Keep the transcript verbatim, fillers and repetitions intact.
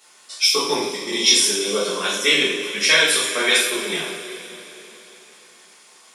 что пункты, перечисленные в этом разделе, включаются в повестку дня.